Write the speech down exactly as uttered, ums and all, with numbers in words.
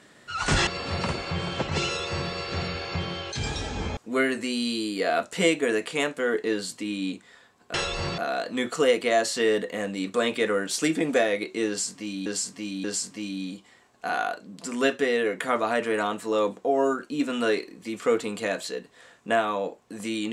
Where the uh, pig or the camper is the uh, uh, nucleic acid, and the blanket or sleeping bag is the is the is the uh, the lipid or carbohydrate envelope, or even the the protein capsid. Now the